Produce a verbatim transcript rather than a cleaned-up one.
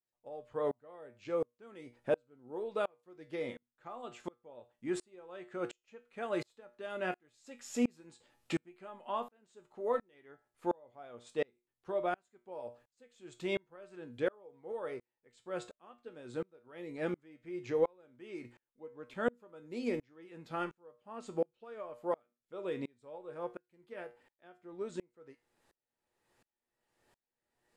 All-Pro guard Joe Thuney has been ruled out for the game. College football, U C L A coach Chip Kelly stepped down after six seasons to become offensive coordinator for Ohio State. Pro basketball, Sixers team president Daryl Morey expressed optimism that reigning M V P Joel Embiid would return from a knee injury in time for a possible playoff run. Philly needs all the help it can get after losing for the